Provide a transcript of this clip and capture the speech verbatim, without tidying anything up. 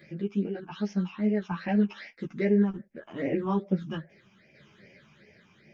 خليتي يقول لك ده حصل حاجة فحاول تتجنب الموقف ده.